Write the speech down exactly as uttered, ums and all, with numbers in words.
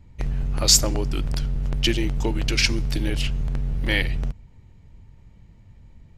հասնավոդուտ ջրի կովիդոշմուտիներ մե